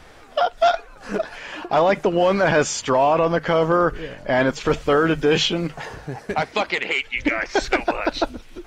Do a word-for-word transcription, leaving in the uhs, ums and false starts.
I like the one that has Strahd on the cover, yeah. and it's for third edition. I fucking hate you guys so much.